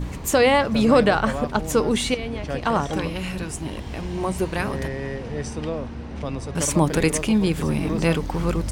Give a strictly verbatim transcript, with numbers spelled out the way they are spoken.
Co je výhoda a co už je nějaký alarm? To je hrozně moc dobrá otázka. S motorickým vývojem jde ruku v ruce